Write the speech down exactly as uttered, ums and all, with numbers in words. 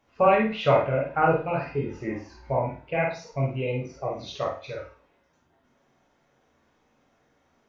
Five shorter alpha helices form caps on the ends of the structure.